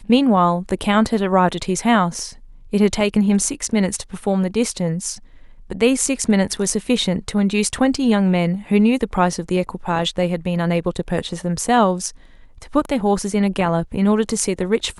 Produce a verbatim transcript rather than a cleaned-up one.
Meanwhile, the Count had arrived at his house. It had taken him six minutes to perform the distance, but these six minutes were sufficient to induce twenty young men who knew the price of the equipage they had been unable to purchase themselves to put their horses in a gallop in order to see the rich